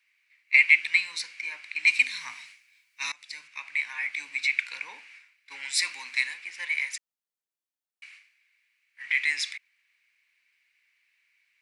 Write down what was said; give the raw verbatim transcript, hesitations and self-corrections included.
Edit नहीं हो सकती आपकी। लेकिन हाँ, आप जब अपने आरटीओ विजिट करो तो उनसे बोल देना कि सर ऐसे डिटेल्स